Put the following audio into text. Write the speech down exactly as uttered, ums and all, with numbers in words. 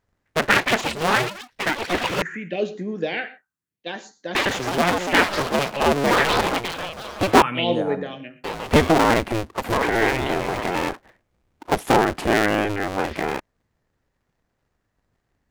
But that's why if he does do that, that's that's just one factor going all the way down. I mean, all the yeah, way down there. People like to portray him like an authoritarian or like a